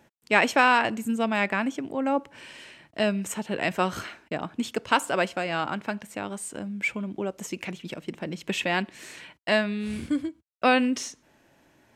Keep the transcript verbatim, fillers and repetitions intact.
Ja, ich war diesen Sommer ja gar nicht im Urlaub. Ähm, es hat halt einfach ja, nicht gepasst, aber ich war ja Anfang des Jahres ähm, schon im Urlaub, deswegen kann ich mich auf jeden Fall nicht beschweren. Ähm, und